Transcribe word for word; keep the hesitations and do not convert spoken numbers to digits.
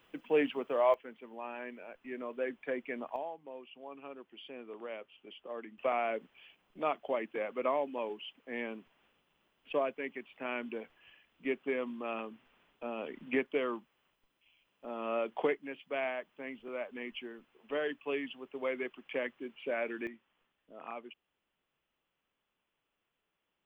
pleased with their offensive line. Uh, you know, they've taken almost one hundred percent of the reps, the starting five, not quite that, but almost. And so I think it's time to get them, um, uh, get their uh, quickness back, things of that nature. Very pleased with the way they protected Saturday. Uh, obviously,